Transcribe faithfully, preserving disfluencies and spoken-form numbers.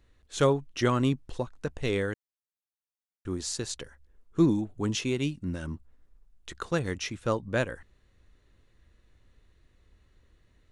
So Johnny plucked the pears to his sister, who, when she had eaten them, declared she felt better.